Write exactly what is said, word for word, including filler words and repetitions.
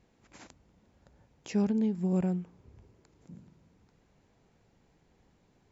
черный ворон